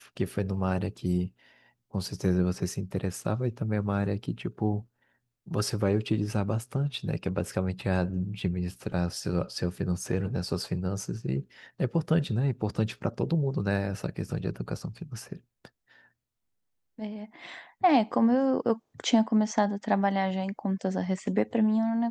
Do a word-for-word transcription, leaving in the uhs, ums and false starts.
que foi numa área que com certeza você se interessava e também é uma área que, tipo, você vai utilizar bastante, né? Que é basicamente administrar seu, seu financeiro, né? Suas finanças e é importante, né? É importante para todo mundo, né? Essa questão de educação financeira. É, é como eu, eu tinha começado a trabalhar já em contas a receber, para mim era um